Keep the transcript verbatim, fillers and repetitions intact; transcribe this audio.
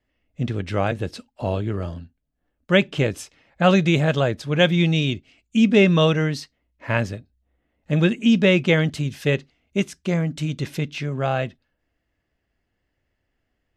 into a drive that's all your own. Brake kits, L E D headlights, whatever you need, eBay Motors has it. And with eBay Guaranteed Fit, it's guaranteed to fit your ride